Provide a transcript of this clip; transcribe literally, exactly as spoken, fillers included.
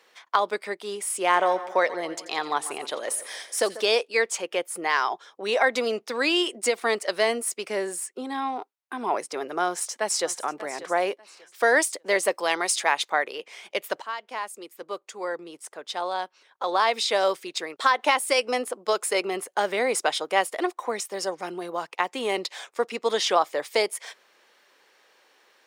Albuquerque, Seattle, Portland, and Los Angeles. So get your tickets now. We are doing three different events because, you know, I'm always doing the most. That's just that's, on that's brand, just, right? Just... First, there's a glamorous trash party. It's the podcast meets the book tour meets Coachella, a live show featuring podcast segments, book segments, a very special guest, and of course, there's a runway walk at the end for people to show off their fits.